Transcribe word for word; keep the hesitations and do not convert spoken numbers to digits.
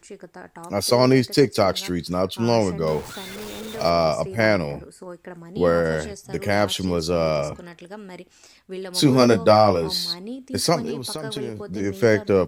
I saw on these TikTok streets not too long ago uh, a panel where the caption was uh, two hundred dollars. It's something, it was something to the effect of